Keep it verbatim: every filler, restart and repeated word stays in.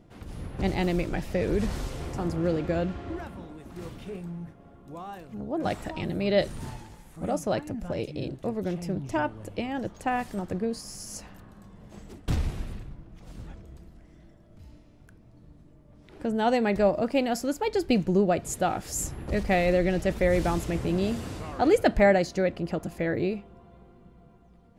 and animate my food. Sounds really good. I would like to animate it. I would also like to play an Overgrown Tomb tapped and attack, not the goose. Because now they might go, okay, no, so this might just be blue-white stuffs. Okay, they're gonna Teferi bounce my thingy. At least the Paradise Druid can kill Teferi.